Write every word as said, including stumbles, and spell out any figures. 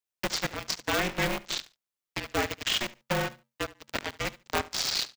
What's the diamond, die Geschichte, erlebt hat,